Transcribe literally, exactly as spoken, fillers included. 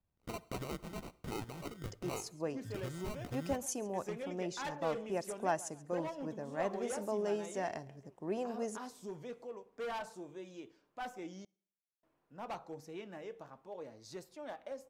its weight. You can see more information about Pierce Classic both with a red visible laser and with a green visible. Parce que na ba conseiller na par rapport à gestion ya est